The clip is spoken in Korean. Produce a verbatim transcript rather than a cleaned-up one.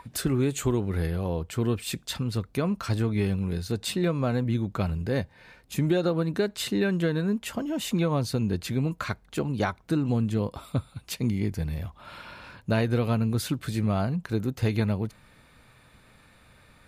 이틀 후에 졸업을 해요. 졸업식 참석 겸 가족여행을 해서 칠 년 만에 미국 가는데 준비하다 보니까 칠 년 전에는 전혀 신경 안 썼는데 지금은 각종 약들 먼저 챙기게 되네요. 나이 들어가는 거 슬프지만 그래도 대견하고